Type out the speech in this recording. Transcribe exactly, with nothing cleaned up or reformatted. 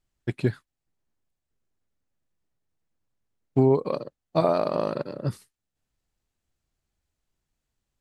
Peki. Bu aa,